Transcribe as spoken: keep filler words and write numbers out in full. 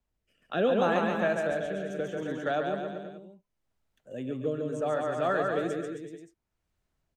I don't, I don't mind, mind fast fashion, especially when you're traveling. Like you'll go to the Zara. Zara is basic.